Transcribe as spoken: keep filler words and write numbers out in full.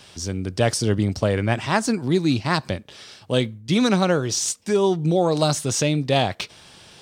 and the decks that are being played, and that hasn't really happened. Like, Demon Hunter is still more or less the same deck